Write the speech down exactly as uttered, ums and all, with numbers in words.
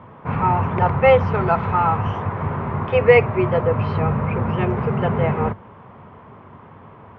France, la paix sur la France. Québec, pays d'adoption. Je vous aime toute la terre entière.